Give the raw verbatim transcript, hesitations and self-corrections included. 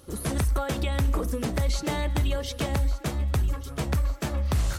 Usiz qolgan ko'zim tashnadir yoshga.